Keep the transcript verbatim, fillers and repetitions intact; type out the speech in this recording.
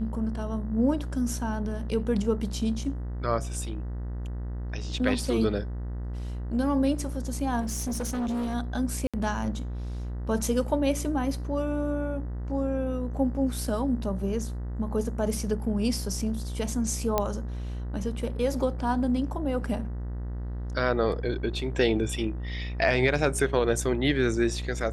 quando eu tava muito cansada, eu perdi o apetite. Nossa, sim. A gente Não perde sei. tudo, né? Normalmente, se eu fosse assim, a sensação de ansiedade, pode ser que eu comesse mais por, por compulsão, talvez. Uma coisa parecida com isso, assim, se eu estivesse ansiosa. Mas se eu estiver esgotada, nem comer eu quero. Ah, não, eu, eu te entendo, assim. É engraçado que você falou, né? São níveis, às vezes, de cansaço